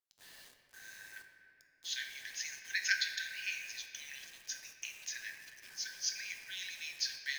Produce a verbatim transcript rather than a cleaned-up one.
So you can see the footage actually done here is it's gone off onto the internet. So, so you really need to be